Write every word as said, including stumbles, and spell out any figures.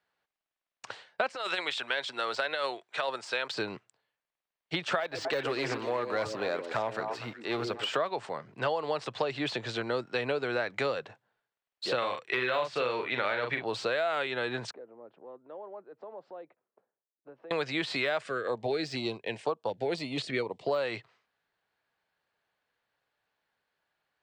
That's another thing we should mention, though, is I know Kelvin Sampson, he tried to schedule even more aggressively out of conference. He, it was a struggle for him. No one wants to play Houston because they know they know they're that good. So it also, you know, I know people will say, oh, you know, he didn't schedule much. Well, no one wants. It's almost like the thing with U C F or, or Boise in, in football. Boise used to be able to play